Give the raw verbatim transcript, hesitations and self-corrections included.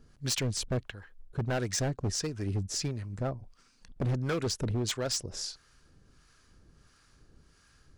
Mister Inspector could not exactly say that he had seen him go, but had noticed that he was restless.